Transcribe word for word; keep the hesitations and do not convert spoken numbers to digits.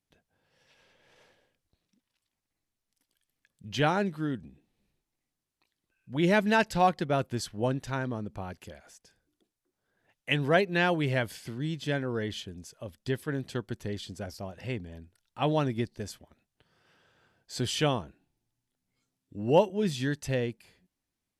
Jon Gruden. We have not talked about this one time on the podcast. And right now we have three generations of different interpretations. I thought, hey, man, I want to get this one. So, Sean, what was your take